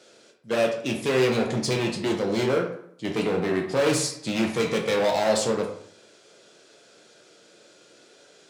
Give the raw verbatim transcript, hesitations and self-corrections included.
that Ethereum will continue to be the leader? Do you think it will be replaced? Do you think that they will all sort of